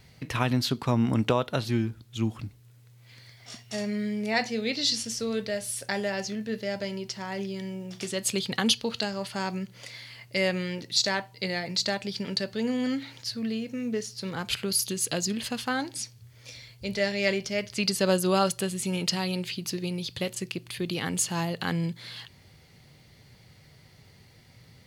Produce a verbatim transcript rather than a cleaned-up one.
Italien zu kommen und dort Asyl suchen? Ähm, ja, theoretisch ist es so, dass alle Asylbewerber in Italien gesetzlichen Anspruch darauf haben, ähm, staat, äh, in staatlichen Unterbringungen zu leben bis zum Abschluss des Asylverfahrens. In der Realität sieht es aber so aus, dass es in Italien viel zu wenig Plätze gibt für die Anzahl an